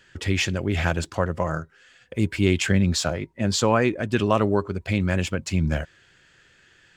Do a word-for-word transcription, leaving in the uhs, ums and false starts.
rotation that we had as part of our A P A training site. And so I, I did a lot of work with the pain management team there.